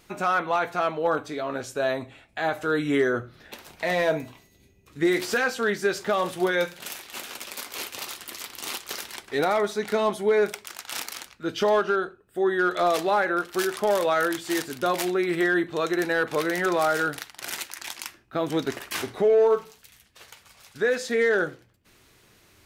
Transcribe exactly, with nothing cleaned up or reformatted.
Time lifetime warranty on this thing after a year. And the accessories this comes with, it obviously comes with the charger for your uh, lighter, for your car lighter. You see it's a double lead here. You plug it in there, plug it in your lighter. Comes with the, the cord. This here